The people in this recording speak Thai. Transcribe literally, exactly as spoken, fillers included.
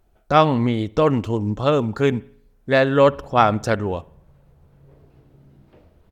ต้องมีต้นทุนเพิ่มขึ้นและลดความสะดวก